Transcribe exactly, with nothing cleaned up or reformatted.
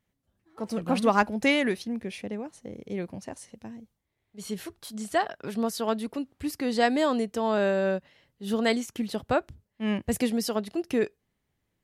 Quand, on, quand je dois raconter le film que je suis allée voir c'est... et le concert, c'est pareil. Mais c'est fou que tu dis ça. Je m'en suis rendu compte plus que jamais en étant euh, journaliste culture pop. Mm. Parce que je me suis rendu compte que